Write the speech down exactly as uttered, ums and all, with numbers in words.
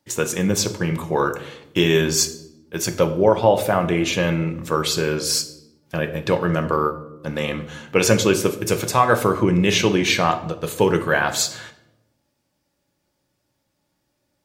that's in the Supreme Court is, it's like the Warhol Foundation versus, and I, I don't remember the name, but essentially it's, the, it's a photographer who initially shot the, the photographs